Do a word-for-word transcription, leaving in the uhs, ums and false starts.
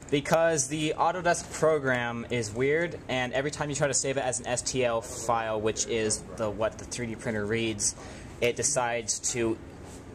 because the Autodesk program is weird, and every time you try to save it as an S T L file, which is the what the three D printer reads, it decides to